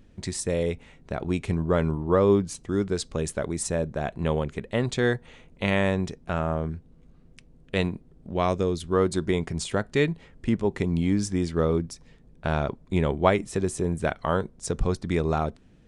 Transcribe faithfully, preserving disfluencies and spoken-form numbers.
to say that we can run roads through this place that we said that no one could enter. And um, and while those roads are being constructed, people can use these roads, uh, you know, white citizens that aren't supposed to be allowed